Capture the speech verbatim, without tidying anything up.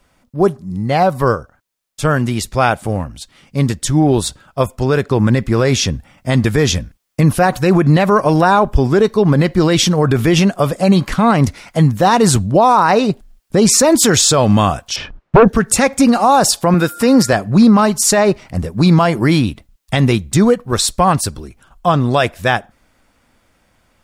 would never turn these platforms into tools of political manipulation and division. In fact, they would never allow political manipulation or division of any kind, and that is why they censor so much. They're protecting us from the things that we might say and that we might read, and they do it responsibly, unlike that